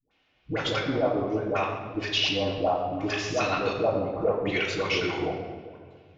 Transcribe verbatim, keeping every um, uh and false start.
Która muzyka, wciśnięta, wyssana do bólu i rozkoszy ruchu.